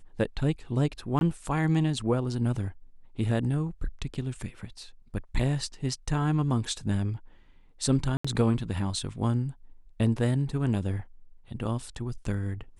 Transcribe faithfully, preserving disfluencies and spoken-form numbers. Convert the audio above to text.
that Tyke liked one fireman as well as another. He had no particular favorites, but passed his time amongst them, sometimes going to the house of one, and then to another, and off to a third,